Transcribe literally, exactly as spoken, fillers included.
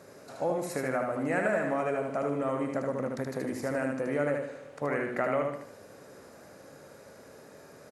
once de la mañana. Hemos adelantado una horita con respecto a ediciones anteriores por el calor